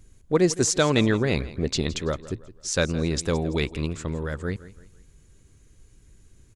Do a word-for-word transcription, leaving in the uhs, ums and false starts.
"What is the stone in your ring?" Mitya interrupted, suddenly as though awakening from a reverie.